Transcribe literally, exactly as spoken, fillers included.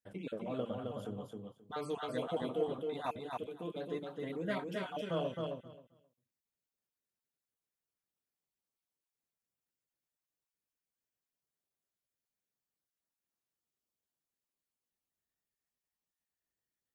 Thích kiểu nó lớn nó lớn xuống xuống mặc dù là giống hồi tôi tôi học đi học tôi tôi thấy thấy đứa nào cũng chạy chơi hờ